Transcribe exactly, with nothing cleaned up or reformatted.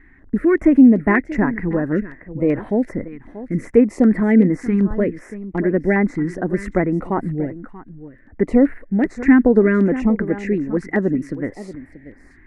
Before taking the backtrack, however, they had halted and stayed some time in the same place, under the branches of a spreading cottonwood. The turf, much trampled around the trunk of a tree, was evidence of this.